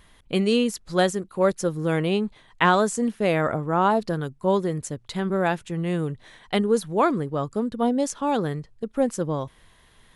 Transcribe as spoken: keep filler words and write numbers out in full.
In these pleasant courts of learning, Alison Fair arrived on a golden September afternoon and was warmly welcomed by Miss Harland, the principal.